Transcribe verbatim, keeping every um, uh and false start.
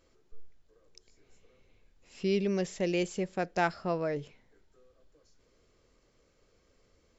фильмы с олесей фатаховой